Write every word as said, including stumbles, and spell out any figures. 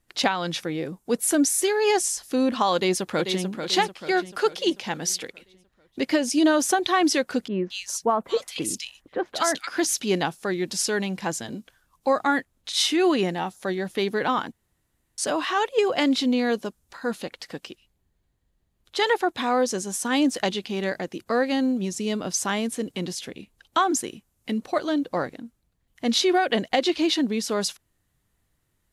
challenge for you. With some serious food holidays approaching, approaching check approaching, your cookie approaching, chemistry. Because, you know, sometimes your cookies, while tasty, tasty just, just aren't crispy enough for your discerning cousin, or aren't chewy enough for your favorite aunt. So how do you engineer the perfect cookie? Jennifer Powers is a science educator at the Oregon Museum of Science and Industry, O M S I, in Portland, Oregon. And she wrote an education resource